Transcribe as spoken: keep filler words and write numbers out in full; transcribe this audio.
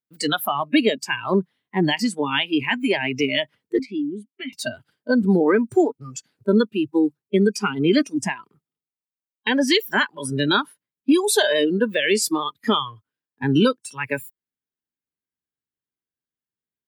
lived in a far bigger town, and that is why he had the idea that he was better and more important than the people in the tiny little town. And as if that wasn't enough, he also owned a very smart car and looked like a